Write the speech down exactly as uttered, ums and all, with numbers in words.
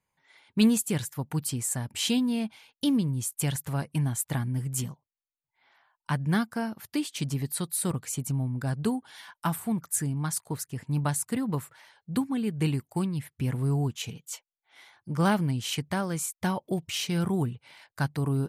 Министерство путей сообщения и Министерство иностранных дел. Однако в тысяча девятьсот сорок седьмом году о функции московских небоскребов думали далеко не в первую очередь. Главной считалась та общая роль, которую